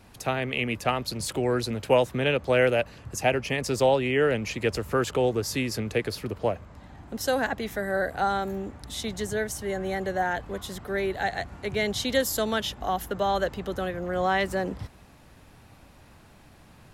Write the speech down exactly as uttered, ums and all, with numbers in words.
Time Amy Thompson scores in the twelfth minute, a player that has had her chances all year, and she gets her first goal this season. Take us through the play. I'm so happy for her. Um, she deserves to be on the end of that, which is great. I, I, again, she does so much off the ball that people don't even realize, and